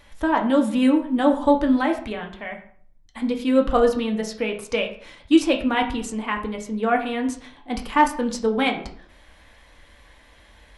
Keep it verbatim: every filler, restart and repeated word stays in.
thought, no view, no hope in life beyond her. And if you oppose me in this great stake, you take my peace and happiness in your hands and cast them to the wind.